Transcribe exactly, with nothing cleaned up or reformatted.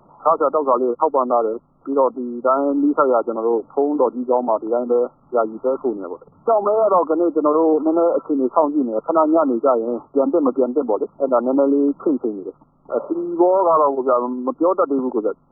ထားချတောက်ကလေးထောက်ပံ့ထားတယ်ပြီးတော့ဒီတိုင်းမိဆက်ရကျွန်တော်တို့ဖုံးတော်ကြီးကျောင်းမှာဒီတိုင်းပဲယာယီတဲခုနေပေါ့ကြောက်မဲကတော့ခဏကျွန်တော်တို့နည်းနည်းအခြေအနေဆောင်ကြည့်နေခဏညနေကြရင်ပြန်တက်မပြန်တက်ပေါ့လေအဲ့ဒါနည်းနည်းလေးချိန်ချိန်နေတယ်အစီဘောကတော့ကိုပြမပြောတတ်သေးဘူးကိုပြ